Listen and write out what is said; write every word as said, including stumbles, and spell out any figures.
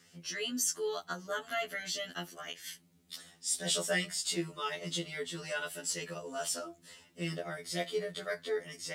Dream School alumni version of life. Special thanks to my engineer, Juliana Fonseca Olesso, and our executive director and executive